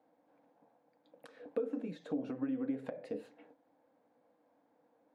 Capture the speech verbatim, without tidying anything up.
Both of these tools are really, really effective.